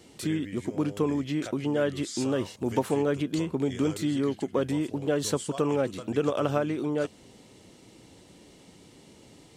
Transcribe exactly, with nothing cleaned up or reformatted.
ti yo ko ɓuri tonuji ujunaji nayi mo bafongaji ɗi komin donti yo ko ɓadi ujunaji sappo tongaji ndeno alhaali ujunaji